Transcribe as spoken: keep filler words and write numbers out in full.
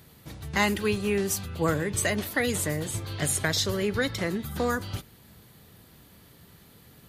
And we use words and phrases, especially written, for